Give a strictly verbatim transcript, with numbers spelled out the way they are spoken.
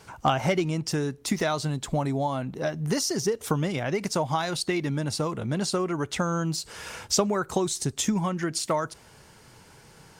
uh, heading into two thousand twenty-one. Uh, this is it for me. I think it's Ohio State and Minnesota. Minnesota returns somewhere close to two hundred starts.